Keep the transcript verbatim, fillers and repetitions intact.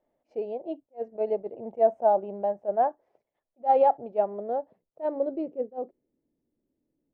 şeyin. İlk kez böyle bir imtiyaz sağlayayım ben sana. Bir daha yapmayacağım bunu. Sen bunu bir kez daha